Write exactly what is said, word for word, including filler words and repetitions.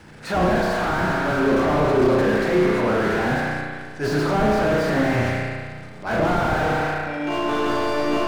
Till next time, when we'll probably look at a tape recorder again, this is Clark saying bye-bye.